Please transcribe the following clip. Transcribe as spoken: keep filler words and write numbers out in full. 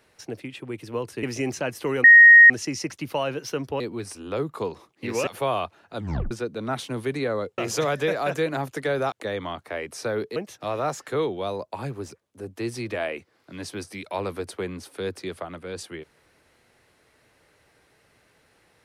in a future week as well to give us the inside story on the C sixty-five at some point. It was local. You were that far. Um, it was at the National Video, so I didn't. I didn't have to go that game arcade. So it, oh, that's cool. Well, I was the Dizzy Day, and this was the Oliver Twins thirtieth anniversary.